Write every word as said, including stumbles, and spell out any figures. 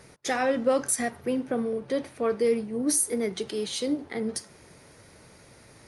Travel bugs have been promoted for their use in education and